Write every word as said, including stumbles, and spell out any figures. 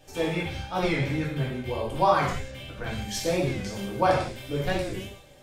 Stadium are the envy of many worldwide. A brand new stadium is on the way, located